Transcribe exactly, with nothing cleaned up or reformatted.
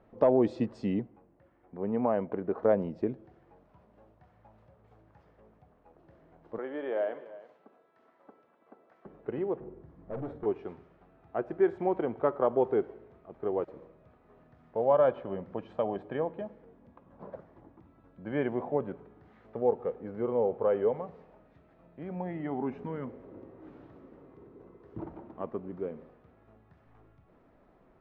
бортовой сети. Вынимаем предохранитель. Проверяем. Привод обесточен. А теперь смотрим, как работает открыватель. Поворачиваем по часовой стрелке. Дверь выходит, створка из дверного проема. И мы ее вручную отодвигаем.